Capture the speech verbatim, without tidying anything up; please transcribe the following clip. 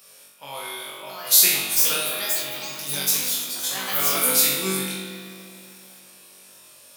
og, øh, og, og se en forbedring af de her ting, som gør, at man kan se en udvikling.